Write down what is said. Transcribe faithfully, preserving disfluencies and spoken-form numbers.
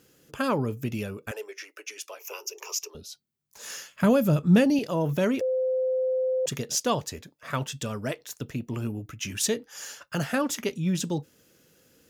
power of video and imagery produced by fans and customers. However, many are very to get started, how to direct the people who will produce it, and how to get usable